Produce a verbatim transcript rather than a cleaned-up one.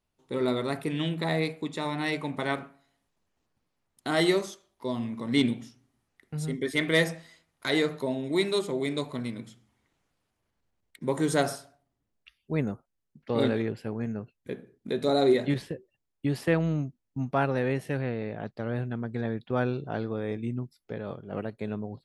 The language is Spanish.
pero la verdad es que nunca he escuchado a nadie comparar iOS con, con Linux. Ujú. Siempre, siempre es iOS con Windows o Windows con Linux. ¿Vos qué usás? Windows. Toda la Windows, vida usé Windows. de, de toda la vida. Y usé, y usé un, un par de veces eh, a través de una máquina virtual algo de Linux, pero la verdad que no me gusta.